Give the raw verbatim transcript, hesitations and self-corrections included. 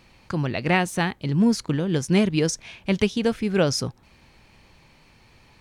como la grasa, el músculo, los nervios, el tejido fibroso.